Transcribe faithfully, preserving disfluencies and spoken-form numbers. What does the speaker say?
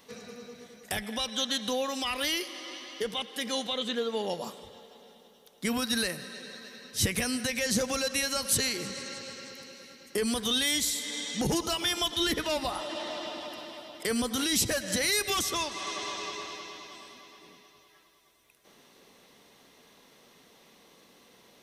একবার যদি দৌড় মারি এপার থেকে ওপারে চলে দেবো বাবা, কি বুঝলে? সেখান থেকে এসে বলে দিয়ে যাচ্ছি এ মজলিস বহু দামি মজলিস বাবা। এ মজলিসে যেই বসুক